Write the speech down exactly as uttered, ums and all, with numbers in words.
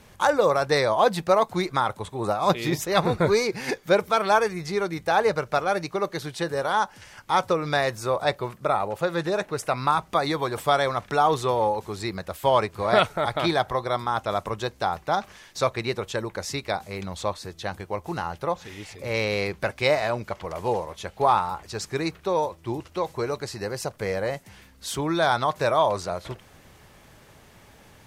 Allora Deo, oggi però qui, Marco scusa, oggi sì. siamo qui per parlare di Giro d'Italia, per parlare di quello che succederà a Tolmezzo. Ecco, bravo, fai vedere questa mappa, io voglio fare un applauso così metaforico eh, a chi l'ha programmata, l'ha progettata. So che dietro c'è Luca Sica e non so se c'è anche qualcun altro, sì, sì. Eh, perché è un capolavoro, cioè qua c'è scritto tutto quello che si deve sapere sulla Notte Rosa, su